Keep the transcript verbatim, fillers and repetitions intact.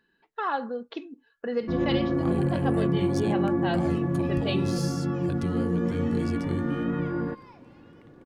Pago, que por exemplo, diferente do que você I I acabou de use de it, relatar, I assim, você tem compose, I do everything basically.